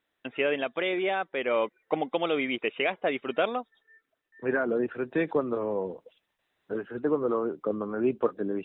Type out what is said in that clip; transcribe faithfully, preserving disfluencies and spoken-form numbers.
ansiedad en la previa, pero ¿cómo, cómo lo viviste? ¿Llegaste a disfrutarlo? Mira, lo disfruté cuando lo disfruté cuando lo, cuando me vi por televisión.